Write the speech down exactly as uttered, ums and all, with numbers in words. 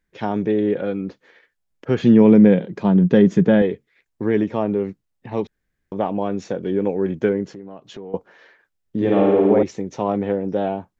can be, and pushing your limit kind of day to day really kind of helps with that mindset that you're not really doing too much, or you know, wasting time here and there.